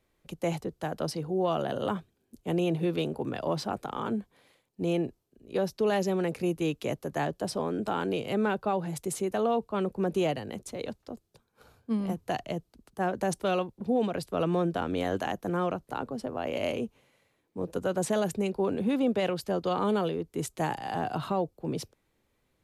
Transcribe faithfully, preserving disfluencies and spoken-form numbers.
tehty tämä tosi huolella ja niin hyvin kuin me osataan, niin jos tulee semmoinen kritiikki, että täyttä sontaa, niin en mä kauheasti siitä loukkaannut, kun mä tiedän, että se ei ole totta. Mm. Että, että tästä voi olla, huumorista voi olla montaa mieltä, että naurattaako se vai ei. Mutta tota sellaista niin kuin hyvin perusteltua analyyttistä äh, haukkumis